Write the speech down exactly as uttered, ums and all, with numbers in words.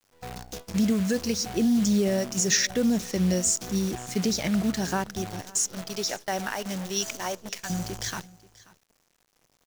wie du wirklich in dir diese Stimme findest, die für dich ein guter Ratgeber ist und die dich auf deinem eigenen Weg leiten kann und dir Kraft